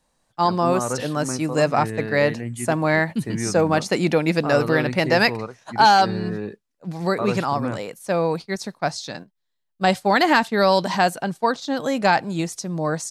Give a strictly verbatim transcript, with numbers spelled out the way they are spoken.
almost, unless you live off the grid somewhere so much that you don't even know that we're in a pandemic. Um, we're, we can all relate. So here's her question. My four and a half year old has unfortunately gotten used to more